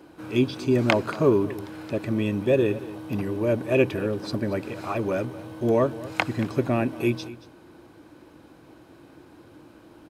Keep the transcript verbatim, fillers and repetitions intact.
H T M L code that can be embedded in your web editor, something like iWeb, or you can click on H T M L